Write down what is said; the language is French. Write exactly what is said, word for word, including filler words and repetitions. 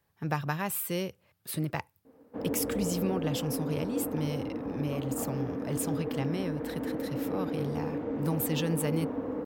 Barbara, c'est, ce n'est pas exclusivement de la chanson réaliste, mais, mais elle, s'en, elle s'en réclamait très très très fort. Et elle a, dans ses jeunes années